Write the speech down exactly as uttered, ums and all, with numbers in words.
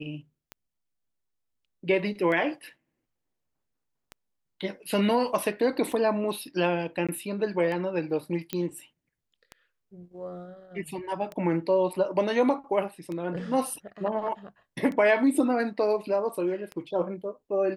Get It Right. Que sonó, o sea, creo que fue la, mus- la canción del verano del dos mil quince. Wow. Y sonaba como en todos lados. Bueno, yo me acuerdo si sonaba en... No sé, no. Para mí sonaba en todos lados, o yo la escuchaba en to- todo el